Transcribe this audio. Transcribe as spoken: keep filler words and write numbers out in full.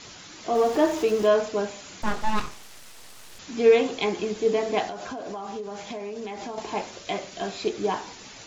A worker's fingers were severed during an incident that occurred while he was carrying metal pipes at a shipyard.